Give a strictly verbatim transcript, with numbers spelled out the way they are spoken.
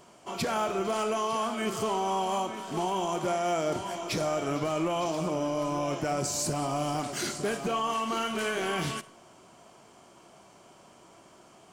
کربلا میخوام مادر، کربلا دستم به دامنه